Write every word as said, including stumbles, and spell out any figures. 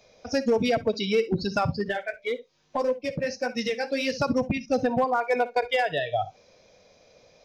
से जो भी आपको चाहिए उस हिसाब से जाकर के और ओके प्रेस कर दीजिएगा तो ये सब रुपीस का सिंबल आगे लग करके आ जाएगा।